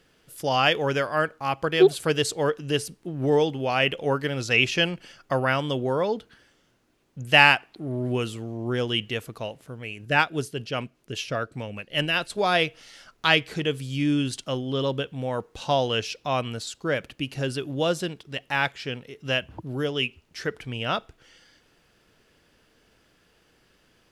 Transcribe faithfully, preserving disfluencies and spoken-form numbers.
fly, or there aren't operatives for this or this worldwide organization around the world, that was really difficult for me. That was the jump the shark moment. And that's why I could have used a little bit more polish on the script, because it wasn't the action that really tripped me up.